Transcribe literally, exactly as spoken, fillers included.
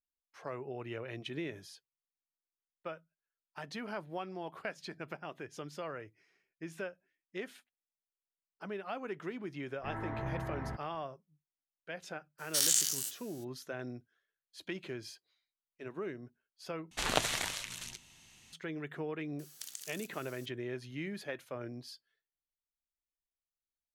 pro audio engineers. But I do have one more question about this. I'm sorry. Is that if, I mean, I would agree with you that I think headphones are better analytical tools than speakers in a room. So string recording, any kind of engineers use headphones